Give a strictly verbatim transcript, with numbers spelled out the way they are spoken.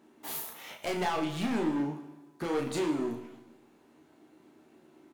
And now you go and do